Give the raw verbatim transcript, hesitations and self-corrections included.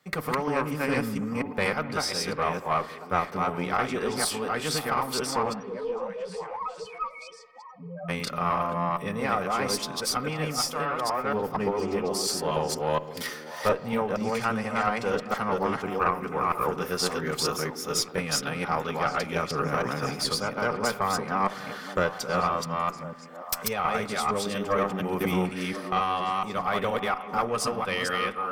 Fica vergonha de ver assim bad to say about, about the movie. I just, I just found it so... Uh, and yeah, I, I mean, it started off a little, maybe a little slow, but you know, you kind of have to kind of learn the groundwork or the history of this, this band and how they got together and everything, so that, that was fine. But, um, yeah, I just really enjoyed the movie. Um, you know, I don't, yeah, I wasn't there.